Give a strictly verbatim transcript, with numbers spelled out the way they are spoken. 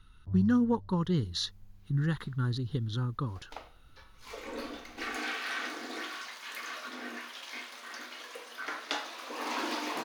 We know what God is in recognising him as our God.